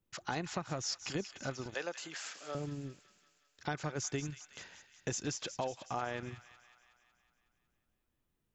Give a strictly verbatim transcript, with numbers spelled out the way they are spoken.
einfacher Skript, also ein relativ ähm, einfaches Ding. Es ist auch ein